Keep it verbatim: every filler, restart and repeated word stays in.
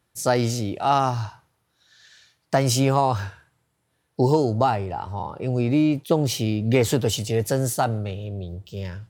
在是啊，但是吼、哦、有好有歹啦吼，因为你总是艺术，就是一个真善美的物件。